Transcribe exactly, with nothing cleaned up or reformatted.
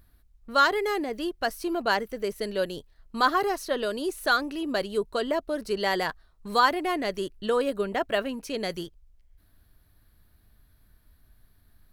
వారణా నది పశ్చిమ భారతదేశంలోని మహారాష్ట్రలోని సాంగ్లీ మరియు కొల్హాపూర్ జిల్లాల వారణా నది లోయ గుండా ప్రవహించే నది.